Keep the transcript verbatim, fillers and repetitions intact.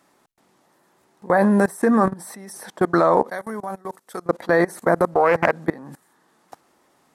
When the simum ceased to blow, everyone looked to the place where the boy had been.